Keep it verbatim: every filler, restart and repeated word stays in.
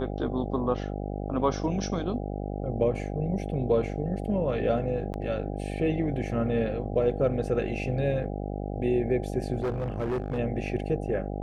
Web developer'lar. Hani başvurmuş muydun? Başvurmuştum, başvurmuştum ama yani yani şey gibi düşün, hani Baykar mesela işini bir web sitesi üzerinden halletmeyen bir şirket ya.